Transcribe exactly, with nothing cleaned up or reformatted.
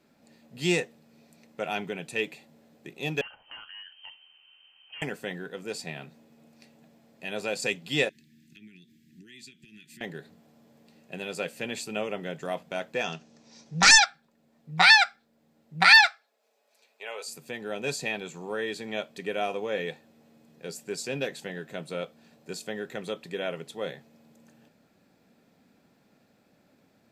get, but I'm going to take the index finger of this hand, and as I say get, I'm going to raise up on that finger, and then as I finish the note, I'm going to drop it back down. You notice the finger on this hand is raising up to get out of the way. As this index finger comes up, this finger comes up to get out of its way.